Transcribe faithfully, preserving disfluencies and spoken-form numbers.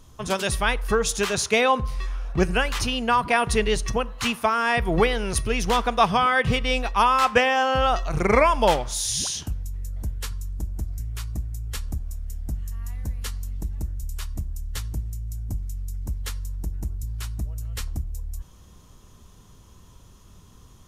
On this fight, first to the scale with nineteen knockouts in his twenty-five wins. Please welcome the hard-hitting Abel Ramos.